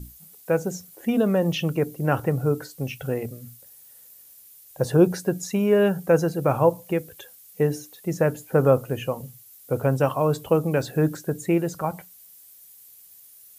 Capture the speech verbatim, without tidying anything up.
dass es viele Menschen gibt, die nach dem Höchsten streben. Das höchste Ziel, das es überhaupt gibt, ist die Selbstverwirklichung. Wir können es auch ausdrücken, das höchste Ziel ist Gott.